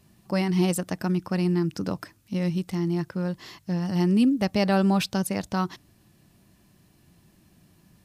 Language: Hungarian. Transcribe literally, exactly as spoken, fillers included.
olyan helyzetek, amikor én nem tudok hitel nélkül lenni, de például most azért a